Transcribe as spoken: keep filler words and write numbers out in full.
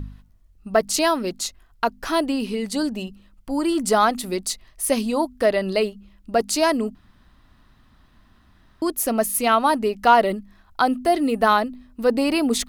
ਬੱਚਿਆਂ ਵਿੱਚ ਅੱਖਾਂ ਦੀ ਹਿਲਜੁਲ ਦੀ ਪੂਰੀ ਜਾਂਚ ਵਿੱਚ ਸਹਿਯੋਗ ਕਰਨ ਲਈ ਬੱਚਿਆਂ ਨੂੰ ਕੁਝ ਸਮੱਸਿਆਵਾਂ ਦੇ ਕਾਰਨ ਅੰਤਰ ਨਿਦਾਨ ਵਧੇਰੇ ਮੁਸ਼ਕਲ